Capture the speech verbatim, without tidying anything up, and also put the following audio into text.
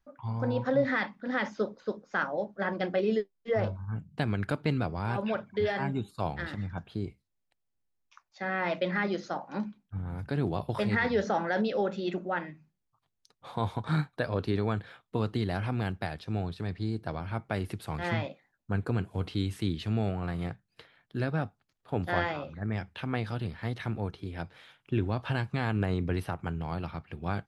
อ๋อคนนี้พฤหัสพฤหัสศุกร์ศุกร์เสาร์รันกันไปเรื่อ่าอยแต่มันก็เป็นแบบว่าๆพอหมดเดือนห้าหยุดสองอ่ะใช่ไหมครับพี่ใช่เป็นห้าหยุดสองอ่าก็ถือว่าโอเค เป็นห้าหยุดสองแล้วมีโอทีทุกวัน อ๋อแต่โอทีทุกวันปกติแล้วทำงานแปดชั่วโมงใช่ไหมพี่แต่ว่าถ้าไปสิบสองใช่ชั่วโมงมันก็เหมือนโอทีสี่ชั่วโมงอะไรเงี้ยแล้วแบบผมขใช่ อถามได้ไหมครับทำไมเขาถึงให้ทำโอทีครับหรือว่าพนักงานในบริษัทมันน้อยเหรอครับหรือว่า